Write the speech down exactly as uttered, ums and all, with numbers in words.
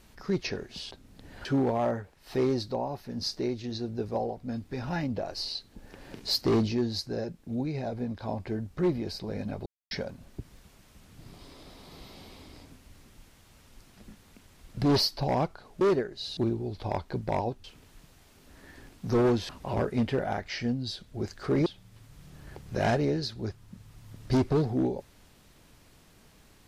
creatures who are phased off in stages of development behind us, stages that we have encountered previously in evolution. This talk, leaders, we will talk about those are interactions with creatures, that is, with people who